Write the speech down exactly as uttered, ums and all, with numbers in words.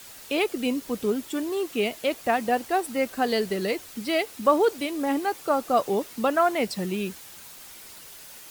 एक दिन पुतुल चुन्नीकेँ एकटा डँड़कस देखय लेल देलथि जे बहुत दिन मेहनत कऽ कऽ ओ बनौने छलीह।